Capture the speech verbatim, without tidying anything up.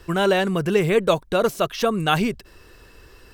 रुग्णालयांमधले हे डॉक्टर सक्षम नाहीत.